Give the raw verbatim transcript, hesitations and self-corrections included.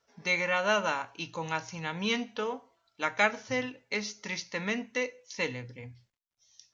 Degradada y con hacinamiento, la cárcel es tristemente célebre.